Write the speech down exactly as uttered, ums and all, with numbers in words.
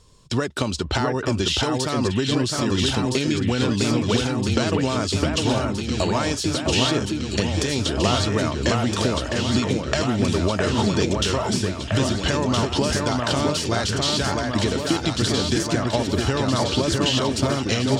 Threat comes to power in the Showtime original series from Emmy winner, Lena winner. Battle lines will be drawn, alliances will shift, and danger lies around every corner, leaving everyone to wonder who they can trust. Visit Paramount Plus dot com slash the shot to get a fifty percent discount off the Paramount Plus for Showtime annual